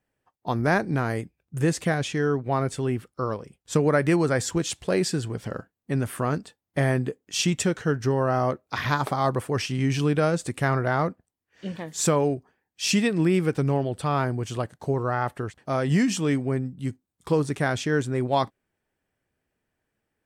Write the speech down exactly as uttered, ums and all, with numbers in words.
On that night, this cashier wanted to leave early. So what I did was I switched places with her in the front, and she took her drawer out a half hour before she usually does to count it out. Okay. So she didn't leave at the normal time, which is like a quarter after. Uh, usually when you close the cashiers and they walk